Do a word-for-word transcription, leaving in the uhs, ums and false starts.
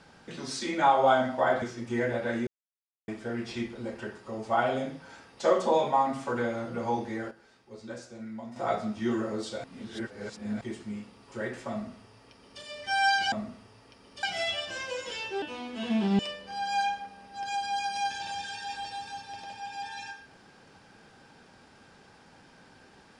You'll see now why I'm quite with the gear that I use. A very cheap electrical violin. Total amount for the, the whole gear was less than one thousand euros and it gives me great fun. Um,